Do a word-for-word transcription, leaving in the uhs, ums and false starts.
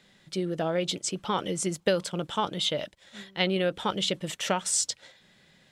do with our agency partners is built on a partnership, mm. and, you know, a partnership of trust.